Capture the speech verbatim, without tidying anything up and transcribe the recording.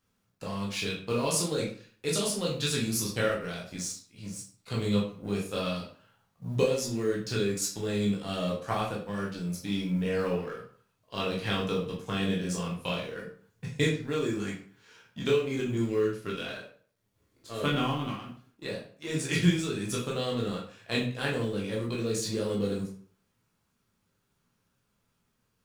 Dog shit. But also like it's also like just a useless paragraph. He's he's coming up with a buzzword to explain uh profit margins being narrower on account of the planet is on fire. It really like you don't need a new word for that. Um, phenomenon. Yeah, it's it is a, it's a phenomenon. And I know like everybody likes to yell about it.